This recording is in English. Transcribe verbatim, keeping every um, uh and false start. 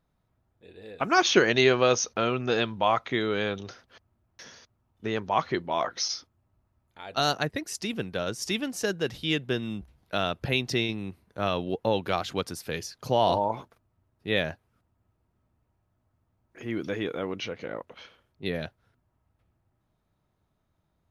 It is. I'm not sure any of us own the M'Baku and the M'Baku box. I, uh, I think Steven does. Steven said that he had been uh, painting. Uh, oh gosh, what's his face? Claw. Claw. Yeah. He would. He, that would check out. Yeah.